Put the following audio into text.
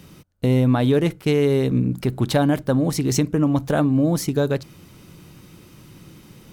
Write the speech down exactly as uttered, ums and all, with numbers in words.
eh, mayores que, que escuchaban harta música y siempre nos mostraban música, ¿cachai?